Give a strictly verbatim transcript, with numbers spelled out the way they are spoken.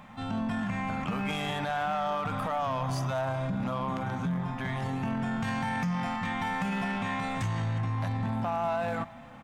looking out across that northern dream. And if I